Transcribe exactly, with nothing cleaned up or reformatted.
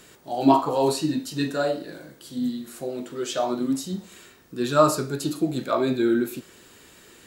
On remarquera aussi des petits détails qui font tout le charme de l'outil. Déjà, ce petit trou qui permet de le fixer.